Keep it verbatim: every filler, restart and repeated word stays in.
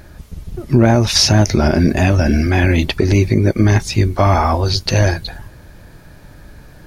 Ralph Sadler and Ellen married believing that Matthew Barr was dead.